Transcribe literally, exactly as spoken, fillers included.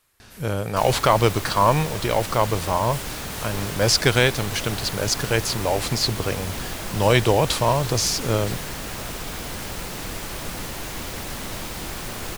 eine Aufgabe bekam, und die Aufgabe war, ein Messgerät, ein bestimmtes Messgerät zum Laufen zu bringen. Neu dort war, dass äh,